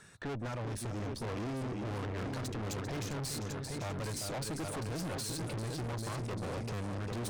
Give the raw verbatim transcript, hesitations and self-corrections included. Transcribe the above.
good not only for the employee or your customers or patients, uh, but it's also good for business. It can make you more profitable. It can reduce